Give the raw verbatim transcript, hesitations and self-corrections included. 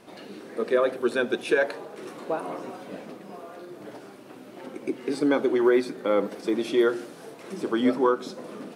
Okay, I'd like to present the check. Wow. Is the amount that we raised, um, say this year, is it for YouthWorks?